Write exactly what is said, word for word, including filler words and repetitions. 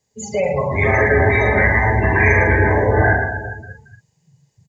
stable.